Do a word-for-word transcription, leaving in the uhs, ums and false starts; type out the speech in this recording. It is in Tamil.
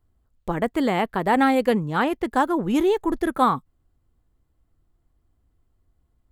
படத்துல கதாநாயகன் நியாயத்துக்காக உயிரையே குடுத்திருக்கான்.